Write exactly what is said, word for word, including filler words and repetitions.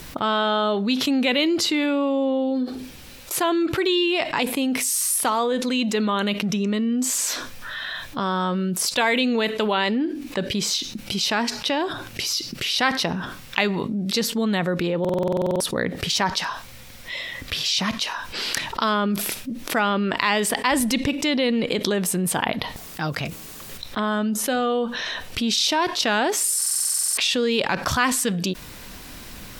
Uh, we can get into some pretty, I think, solidly demonic demons. Um, starting with the one, the pish- Pishacha. Pish- Pishacha. I w- just will never be able to this word. Pishacha. Pishacha. Um, f- from as as depicted in It Lives Inside. Okay. Um, so Pishachas actually a class of demons.